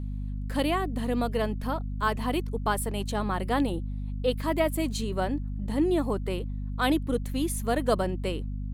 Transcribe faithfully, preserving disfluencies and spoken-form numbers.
खऱ्या धर्मग्रंथ आधारित उपासनेच्या मार्गाने एखाद्याचे जीवन धन्य होते आणि पृथ्वी स्वर्ग बनते.